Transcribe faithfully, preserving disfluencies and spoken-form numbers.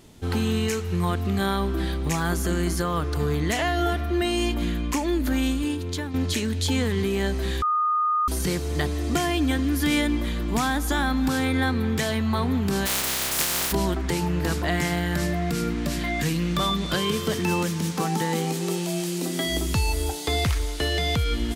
Ký ức ngọt ngào, hoa rơi gió thổi lẽ ướt mi, cũng vì chẳng chịu chia lìa. Xếp đặt bởi nhân duyên, hóa ra mười lăm đời mong người. Vô tình gặp em, hình bóng ấy vẫn luôn còn đây.